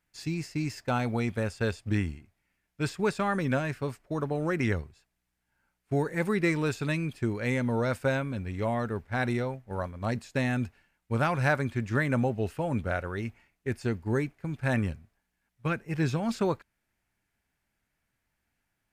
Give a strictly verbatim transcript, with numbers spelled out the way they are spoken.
C C Skywave S S B, the Swiss Army knife of portable radios. For everyday listening to A M or F M in the yard or patio or on the nightstand without having to drain a mobile phone battery, it's a great companion. But it is also a